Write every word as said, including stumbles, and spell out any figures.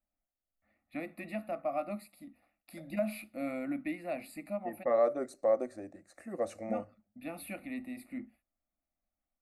J'ai envie de te dire, t'as Paradoxe qui, qui gâche euh, le paysage. C'est comme en Et fait. Paradoxe, Paradoxe a été exclu, Non, rassure-moi. bien sûr qu'il a été exclu.